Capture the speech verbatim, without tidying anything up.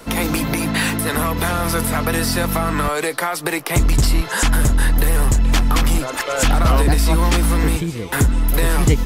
Can't be deep, ten hundred pounds on top of the shelf. I don't know what it costs, but it can't be cheap. Damn, I'm geek. I don't think that she want me for me. Damn.